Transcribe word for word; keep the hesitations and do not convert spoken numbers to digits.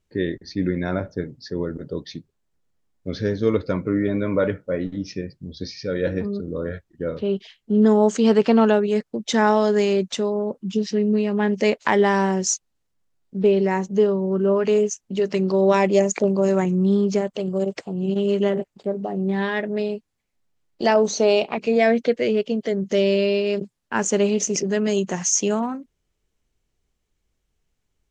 que si lo inhalas te- se vuelve tóxico. Entonces eso lo están prohibiendo en varios países. No sé si sabías esto, lo habías escuchado. Ok, no, fíjate que no lo había escuchado. De hecho, yo soy muy amante a las velas de olores. Yo tengo varias, tengo de vainilla, tengo de canela, la uso al bañarme. La usé aquella vez que te dije que intenté hacer ejercicios de meditación.